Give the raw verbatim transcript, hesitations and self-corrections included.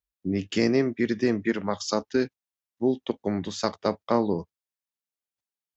Мекенин бирден бир максаты — бул тукумду сактап калуу.